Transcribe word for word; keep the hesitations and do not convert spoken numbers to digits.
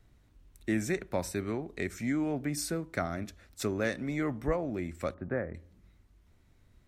Is it possible, if you will be so kind, to lend me your Broly for today?